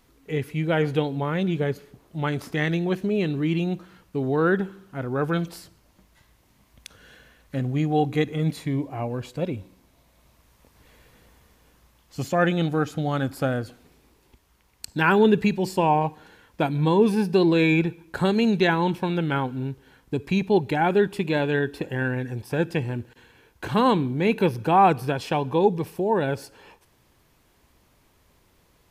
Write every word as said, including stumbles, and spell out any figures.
If you guys don't mind, you guys mind standing with me and reading the word out of reverence, and we will get into our study. So starting in verse one, it says, "Now when the people saw that Moses delayed coming down from the mountain, the people gathered together to Aaron and said to him, 'Come, make us gods that shall go before us.